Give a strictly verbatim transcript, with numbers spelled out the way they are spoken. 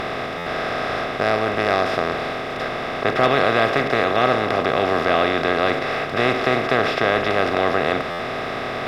That would be awesome. They probably, I think they, a lot of them probably overvalue. They're like, they think their strategy has more of an impact